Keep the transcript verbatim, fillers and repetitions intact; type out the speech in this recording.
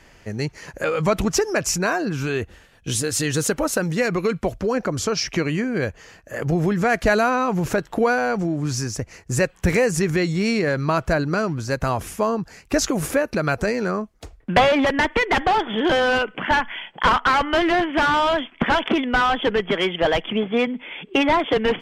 Euh, votre routine matinale, je, je, je sais pas, ça me vient à brûle pour point comme ça, je suis curieux. Euh, vous vous levez à quelle heure? Vous faites quoi? Vous, vous, vous êtes très éveillé euh, mentalement, vous êtes en forme. Qu'est-ce que vous faites le matin, là? Ben, le matin, d'abord, je prends, en, en me levant, tranquillement, je me dirige vers la cuisine et là, je me